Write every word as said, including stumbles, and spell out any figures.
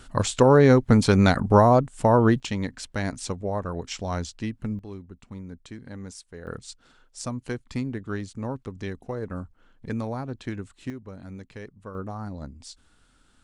Our story opens in that broad, far-reaching expanse of water which lies deep in blue between the two hemispheres, some fifteen degrees north of the equator, in the latitude of Cuba and the Cape Verde Islands.